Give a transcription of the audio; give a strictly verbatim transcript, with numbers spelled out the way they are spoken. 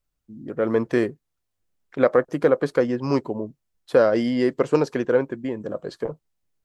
Y realmente la práctica de la pesca ahí es muy común. O sea, ahí hay personas que literalmente viven de la pesca.